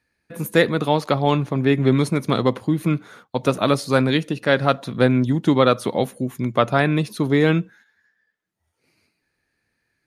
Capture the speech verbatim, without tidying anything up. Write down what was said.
ein Statement rausgehauen, von wegen, wir müssen jetzt mal überprüfen, ob das alles so seine Richtigkeit hat, wenn YouTuber dazu aufrufen, Parteien nicht zu wählen.